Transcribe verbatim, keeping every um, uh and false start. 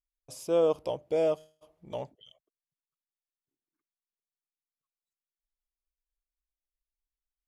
sœur, ton père. Donc,